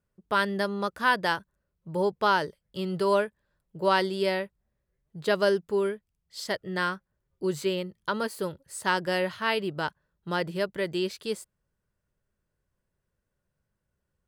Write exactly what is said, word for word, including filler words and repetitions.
ꯄꯥꯟꯗꯝ ꯃꯈꯥꯗ ꯚꯣꯄꯥꯜ, ꯏꯟꯗꯣꯔ, ꯒ꯭ꯋꯥꯂꯤꯌꯔ, ꯖꯕꯜꯄꯨꯔ, ꯁꯠꯅꯥ, ꯎꯖꯦꯟ ꯑꯃꯁꯨꯡ ꯁꯥꯒꯔ ꯍꯥꯏꯔꯤꯕ ꯃꯙ꯭ꯌ ꯄ꯭ꯔꯗꯦꯁꯀꯤ